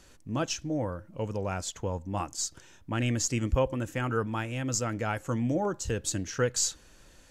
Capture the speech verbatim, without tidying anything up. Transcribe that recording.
much more over the last twelve months. My name is Stephen Pope. I'm the founder of My Amazon Guy. For more tips and tricks